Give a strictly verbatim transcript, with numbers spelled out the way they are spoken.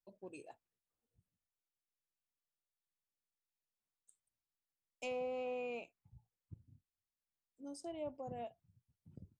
oscuridad. Eh, no sería para